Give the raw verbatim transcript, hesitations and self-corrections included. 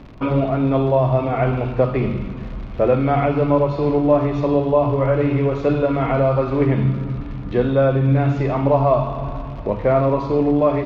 أن الله مع المتقين. فلما عزم رسول الله صلى الله عليه وسلم على غزوهم جلى للناس أمرها، وكان رسول الله